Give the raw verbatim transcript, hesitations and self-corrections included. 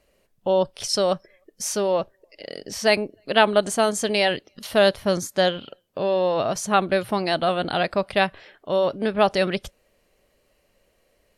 Och så, så sen ramlade Sanser ner för ett fönster och han blev fångad av en Aarakocra. Och nu pratar jag om riktigt